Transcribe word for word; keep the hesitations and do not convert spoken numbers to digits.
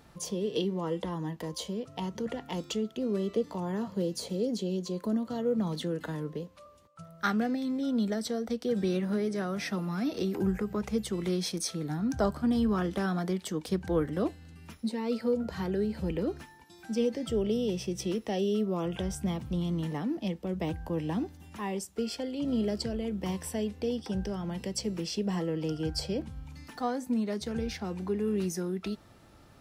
এই ওয়ালটা আমার কাছে এতটা অ্যাট্রাক্টিভ ওয়েতে করা হয়েছে যে যে কোনো কারো নজর কাড়বে। আমরা মেইনলি নীলাচল থেকে বের হয়ে যাওয়ার সময় এই উল্টো পথে চলে এসেছিলাম, তখন এই ওয়ালটা আমাদের চোখে পড়লো। যাই হোক, ভালোই হলো, যেহেতু চলেই এসেছি তাই এই ওয়ালটা স্ন্যাপ নিয়ে নিলাম, এরপর ব্যাক করলাম। আর স্পেশালি নীলাচলের ব্যাক সাইডটাই কিন্তু আমার কাছে বেশি ভালো লেগেছে, কজ নীলাচলের সবগুলো রিসোর্টই